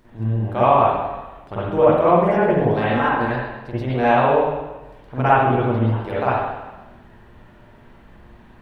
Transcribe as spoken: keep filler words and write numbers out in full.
ก็ผลตรวจก็ไม่ได้เป็นห่วงอะไรมากนะจริงๆแล้วธรรมดาคุณเป็นคนมีผักเยอะป่ะ